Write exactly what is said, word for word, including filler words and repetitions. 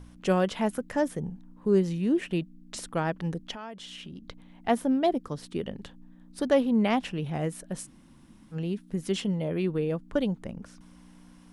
George has a cousin who is usually described in the charge sheet as a medical student, so that he naturally has a physicianary way of putting things.